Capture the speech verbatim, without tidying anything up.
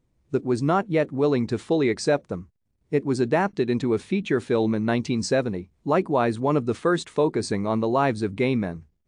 that was not yet willing to fully accept them. It was adapted into a feature film in nineteen seventy, likewise one of the first focusing on the lives of gay men.